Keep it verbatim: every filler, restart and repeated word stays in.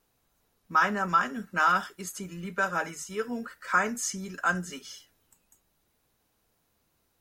Meiner Meinung nach ist die Liberalisierung kein Ziel an sich.